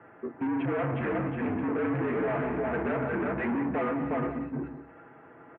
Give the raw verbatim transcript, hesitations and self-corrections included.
Interrupt you to everyone.